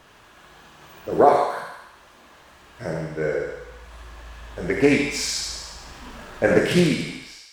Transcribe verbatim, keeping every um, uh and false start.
the rock, and, uh, and the gates, and the keys.